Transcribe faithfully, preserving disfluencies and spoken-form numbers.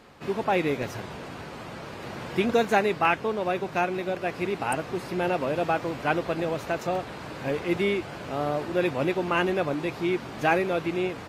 दुःख पाइरहेका छन्। टिङ्कर जाने बाटो नभएको कारणले गर्दाखेरि भारतको सिमाना भएर बाटो जानुपर्ने अवस्था छ। यदि उनीहरूले भनेको मानेन भनेदेखि जानै नदिने